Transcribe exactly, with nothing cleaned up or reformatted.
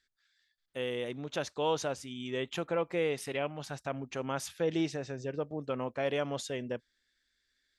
Eh, hay muchas cosas y de hecho creo que seríamos hasta mucho más felices en cierto punto, no caeríamos en